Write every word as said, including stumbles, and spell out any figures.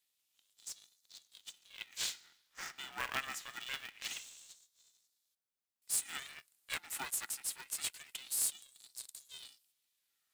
Über alles von den Levy. Syrien ebenfalls sechsundzwanzig Punkte.